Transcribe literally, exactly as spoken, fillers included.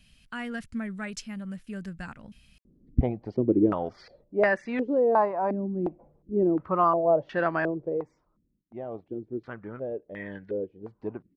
I left my right hand on the field of battle. Paint to somebody else. Yes, usually I, I only, you know, put on a lot of shit on my own face. Yeah, it was Jen's first time doing it, and uh, she just did it